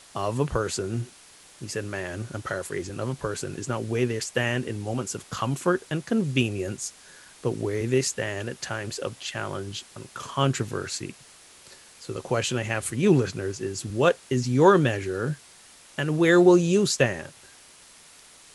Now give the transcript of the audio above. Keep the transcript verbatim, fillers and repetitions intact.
of a person, he said man, I'm paraphrasing, of a person is not where they stand in moments of comfort and convenience, but where they stand at times of challenge and controversy. So the question I have for you listeners is, what is your measure and where will you stand?